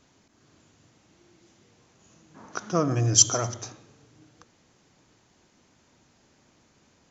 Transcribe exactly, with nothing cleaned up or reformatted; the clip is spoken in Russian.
кто minecraft